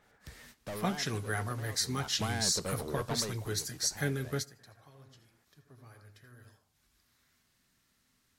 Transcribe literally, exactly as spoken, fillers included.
Functional grammar makes much use of corpus linguistics and linguistic typology to provide material.